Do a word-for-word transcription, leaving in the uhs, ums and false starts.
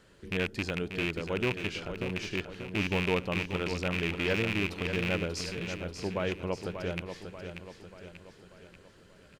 tizenöt éve vagyok, és hát én is úgy gondoltam, amikor ez az emlékdíj elindult, hogy én nevezz, és megpróbáljuk alapvetően